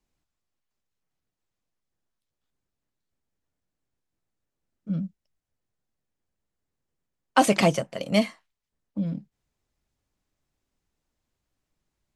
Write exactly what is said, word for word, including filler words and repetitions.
うん。汗かいちゃったりね。うん。